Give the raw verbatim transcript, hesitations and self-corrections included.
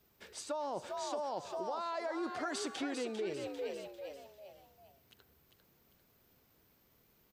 Saul, Saul, Saul, why are you persecuting me?